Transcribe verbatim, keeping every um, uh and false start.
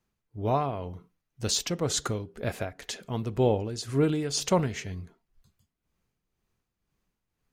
Wow, the stroboscope effect on the ball is really astonishing.